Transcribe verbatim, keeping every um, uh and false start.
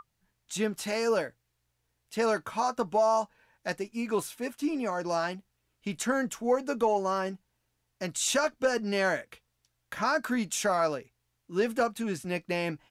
Jim Taylor. Taylor caught the ball at the Eagles' fifteen-yard line. He turned toward the goal line, and Chuck Bednarik, Concrete Charlie, lived up to his nickname